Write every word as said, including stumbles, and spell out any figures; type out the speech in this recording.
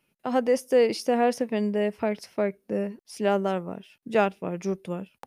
Hades'te, işte, her seferinde farklı farklı silahlar var. Cart var, curt var.